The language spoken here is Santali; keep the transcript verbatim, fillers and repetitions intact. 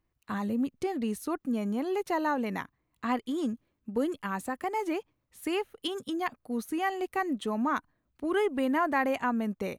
ᱟᱞᱮ ᱢᱤᱫᱴᱟᱝ ᱨᱤᱥᱳᱨᱴ ᱧᱮᱧᱮᱞ ᱞᱮ ᱪᱟᱞᱟᱣ ᱞᱮᱱᱟ ᱟᱨ ᱤᱧ ᱵᱟᱹᱧ ᱟᱸᱥ ᱟᱠᱟᱱᱟ ᱡᱮ ᱥᱮᱯᱷ ᱤᱧ ᱤᱧᱟᱹᱜ ᱠᱩᱥᱤᱭᱟᱱ ᱞᱮᱠᱟᱱ ᱡᱚᱢᱟᱜ ᱯᱩᱨᱟᱹᱭ ᱵᱮᱱᱟᱣ ᱫᱟᱲᱮᱭᱟᱜᱼᱟ ᱢᱮᱱᱛᱮ ᱾